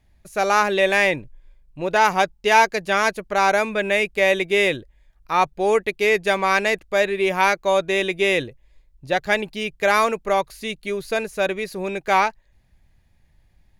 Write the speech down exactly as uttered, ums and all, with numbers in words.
सलाह लेलनि, मुदा हत्याक जाँच प्रारम्भ नहि कयल गेल आ पोर्टकेँ जमानतिपर रिहा कऽ देल गेल, जखन कि क्राउन प्रॉसिक्यूशन सर्विस हुनका